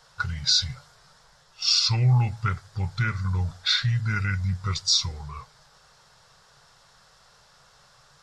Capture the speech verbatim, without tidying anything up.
Crisi, solo per poterlo uccidere di persona.